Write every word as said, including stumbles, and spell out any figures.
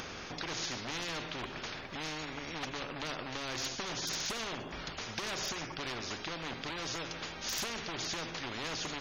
no crescimento e, e na, na, na expansão dessa empresa, que é uma empresa cem por cento piauiense, uma